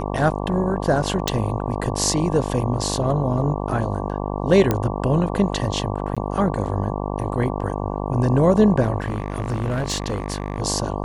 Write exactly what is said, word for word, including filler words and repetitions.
afterwards ascertained we could see the famous San Juan Island, later the bone of contention between our government and Great Britain, when the northern boundary of the United States was settled.